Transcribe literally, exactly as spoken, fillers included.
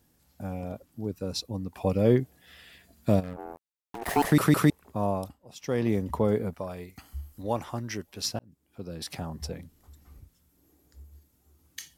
uh, with us on the Poddo. Uh, our Australian quota by one hundred percent for those counting.